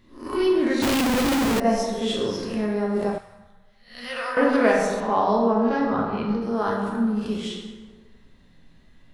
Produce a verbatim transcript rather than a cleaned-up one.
The Queen had retained only the best officials to carry on the government, and had ordered the rest to fall one by one into the line of communication.